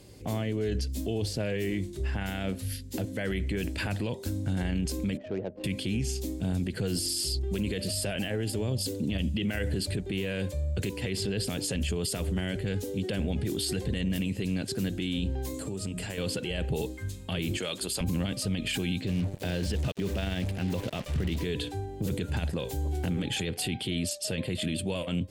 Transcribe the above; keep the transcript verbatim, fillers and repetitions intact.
I would also have a very good padlock and make sure you have two keys, um, because when you go to certain areas of the world, you know, the Americas could be a, a good case for this, like Central or South America. You don't want people slipping in anything that's going to be causing chaos at the airport, that is drugs or something, right? So make sure you can uh, zip up your bag and lock it up pretty good with a good padlock, and make sure you have two keys. So in case you lose one,